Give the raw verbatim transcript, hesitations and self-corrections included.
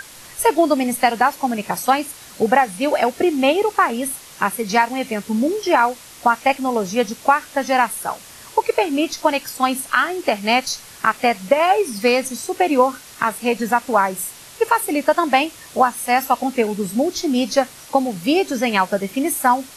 Segundo o Ministério das Comunicações, o Brasil é o primeiro país a sediar um evento mundial com a tecnologia de quarta geração, o que permite conexões à internet até dez vezes superior às redes atuais e facilita também o acesso a conteúdos multimídia, como vídeos em alta definição